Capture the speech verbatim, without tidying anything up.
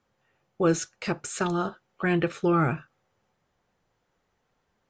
was Capsella grandiflora.